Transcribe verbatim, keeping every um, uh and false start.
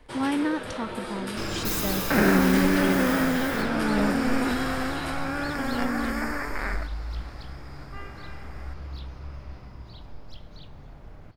Why not talk about it, she said.